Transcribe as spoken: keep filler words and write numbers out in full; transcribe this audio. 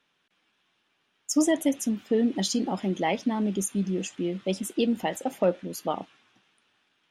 Zusätzlich zum Film erschien auch ein gleichnamiges Videospiel, welches ebenfalls erfolglos war.